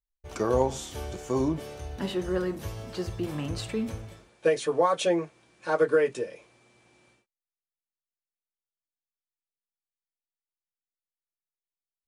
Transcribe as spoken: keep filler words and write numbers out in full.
Girls, the food. I should really just be mainstream. Thanks for watching. Have a great day.